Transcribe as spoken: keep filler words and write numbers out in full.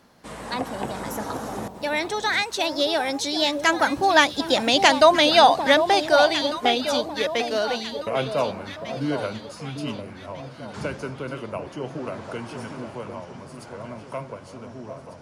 安全一点还是好。有人注重安全，也有人直言钢管护栏一点美感都没有，人被隔离，美景也被隔离。按照我们日月潭基进哈，在针对那个老旧护栏更新的部分哈，我们是采用那种钢管式的护栏。